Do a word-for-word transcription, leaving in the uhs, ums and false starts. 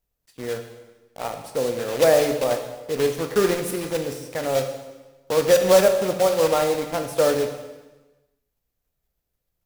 year. Um, still a year away, but it is recruiting season. This is kind of, we're getting right up to the point where Miami kind of started